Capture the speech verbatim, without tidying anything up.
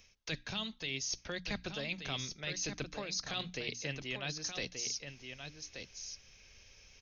The county's per capita the income makes it the poorest county in the United States. In the United States.